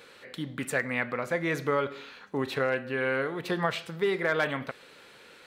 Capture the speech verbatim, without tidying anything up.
kibicegni ebből az egészből, úgyhogy, úgyhogy most végre lenyomtam